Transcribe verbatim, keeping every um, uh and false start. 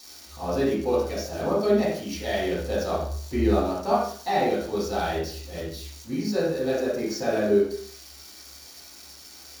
az egyik podcast elmondta, hogy neki is eljött ez a pillanata, eljött hozzá egy, egy vízvezetékszerelő,